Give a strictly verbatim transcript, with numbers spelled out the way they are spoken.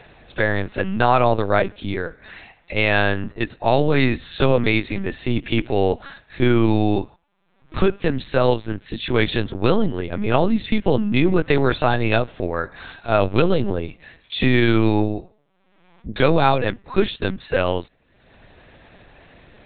experience and not all the right gear. And it's always so amazing to see people who put themselves in situations willingly. I mean, all these people knew what they were signing up for uh, willingly to go out and push themselves